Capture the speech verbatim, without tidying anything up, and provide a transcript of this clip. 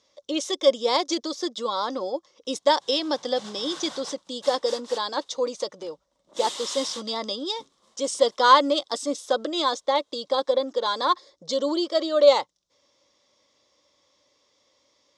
इस करियै जे तुस जोआन ओ, इसदा एह् मतलब नेईं जे तुस टीकाकरण कराना छोड़ी सकदे ओ। क्या तुसें सुनेआ नेईं ऐ जे सरकार ने असें सभनें आस्तै टीकाकरण कराना जरूरी करी ओड़ेआ ऐ?